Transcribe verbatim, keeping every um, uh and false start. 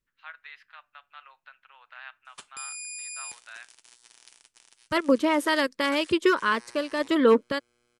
हर देश का अपना अपना लोकतंत्र होता है, अपना अपना नेता होता है। पर मुझे ऐसा लगता है कि जो आजकल का जो लोकतंत्र